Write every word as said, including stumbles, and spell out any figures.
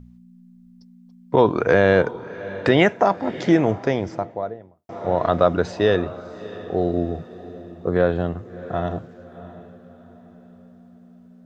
Pô, é, tem etapa aqui, não tem, em Saquarema? Ou a W S L? Ou tô viajando? Ah,